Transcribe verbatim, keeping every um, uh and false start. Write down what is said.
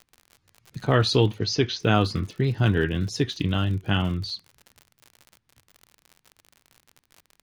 The car sold for six thousand three hundred and sixty-nine pounds.